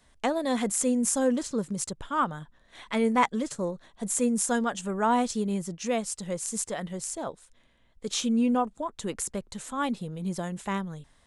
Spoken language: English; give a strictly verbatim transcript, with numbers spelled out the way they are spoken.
Eleanor had seen so little of Mister Palmer, and in that little had seen so much variety in his address to her sister and herself, that she knew not what to expect to find him in his own family.